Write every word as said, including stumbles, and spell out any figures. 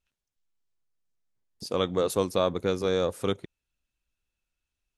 اسألك بقى سؤال صعب كده زي افريقيا.